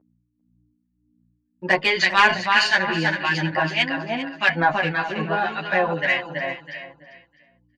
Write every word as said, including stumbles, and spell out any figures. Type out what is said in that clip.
D'aquells bars que servien bàsicament per anar a fer fuga a peu dret.